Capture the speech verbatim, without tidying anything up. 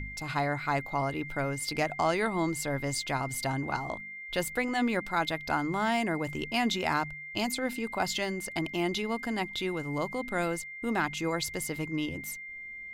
to hire high-quality pros to get all your home service jobs done well. Just bring them your project online or with the Angie app, answer a few questions, and Angie will connect you with local pros who match your specific needs.